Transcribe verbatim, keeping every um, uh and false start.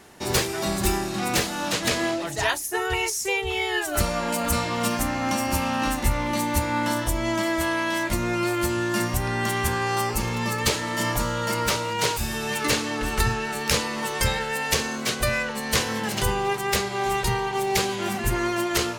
or just the missing you.